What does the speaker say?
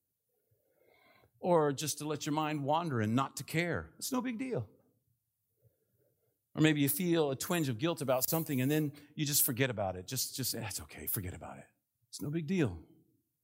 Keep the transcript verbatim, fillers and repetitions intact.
Or just to let your mind wander and not to care. It's no big deal. Or maybe you feel a twinge of guilt about something and then you just forget about it. Just, just, that's okay, forget about it. It's no big deal.